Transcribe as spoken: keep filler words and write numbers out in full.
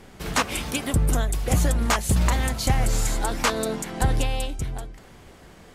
Get the pump, that's a must. I don't trust. Okay, okay.